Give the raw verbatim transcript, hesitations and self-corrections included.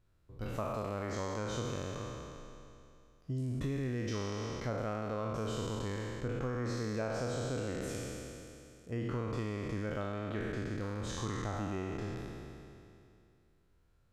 per fatto da risolvere al suo tempo. Intere legioni cadranno davanti al suo potere per poi risvegliarsi al suo servizio, e i continenti verranno inghiottiti da un'oscurità vidente.